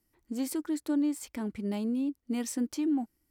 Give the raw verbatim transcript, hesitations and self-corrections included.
जिसु खृष्टनि सिखांफिन्नायनि नेरसोनथि म